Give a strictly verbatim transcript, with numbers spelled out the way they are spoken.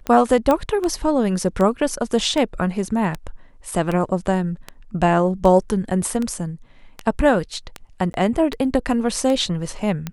While the doctor was following the progress of the ship on his map, several of them, Bell, Bolton, and Simpson, approached and entered into conversation with him.